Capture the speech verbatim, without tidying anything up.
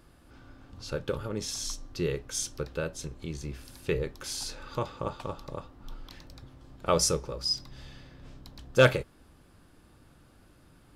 So I don't have any sticks, but that's an easy fix. Ha ha ha ha. I was so close. Okay.